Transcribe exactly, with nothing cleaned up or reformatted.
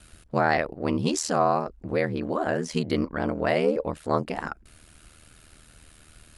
Why, when he saw where he was, he didn't run away or flunk out.